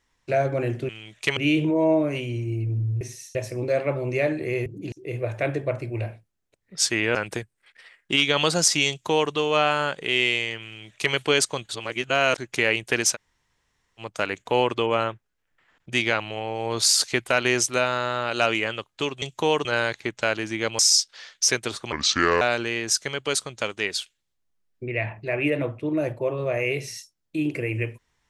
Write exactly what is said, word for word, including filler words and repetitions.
mezclada con el Mm, ¿qué me- turismo y es- la Segunda Guerra Mundial eh, y es bastante particular. Sí, adelante. Y digamos así en Córdoba, em, ¿qué me puedes contar? Soma Aguilar, ¿qué hay interesante como tal en Córdoba? Digamos, ¿qué tal es la, la vida nocturna en Córdoba? ¿Qué tal es, digamos, centros comerciales? ¿Qué me puedes contar de eso? Mira, la vida nocturna de Córdoba es increíble.